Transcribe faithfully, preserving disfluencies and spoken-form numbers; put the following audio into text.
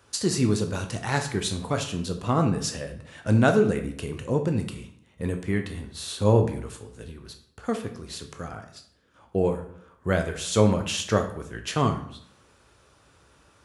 Just as he was about to ask her some questions upon this head, another lady came to open the gate and appeared to him so beautiful that he was perfectly surprised, or rather so much struck with her charms.